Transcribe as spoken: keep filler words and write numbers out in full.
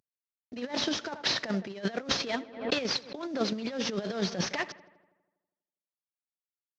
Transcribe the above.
Diversos cops campió de Rússia, és un dels millors jugadors d'escacs